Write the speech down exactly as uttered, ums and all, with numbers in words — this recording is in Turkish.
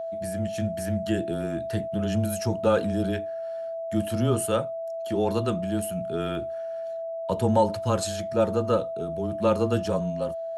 bizim için bizim ge- e, teknolojimizi çok daha ileri götürüyorsa, ki orada da biliyorsun e, atom altı parçacıklarda da e, boyutlarda da canlılar